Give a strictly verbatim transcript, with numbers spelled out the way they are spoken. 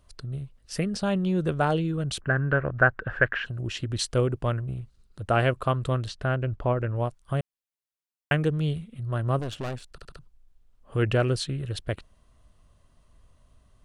to me, since I knew the value and splendor of that affection which he bestowed upon me, that I have come to understand and pardon what I anger me in my mother's lifetime, her jealousy, respect.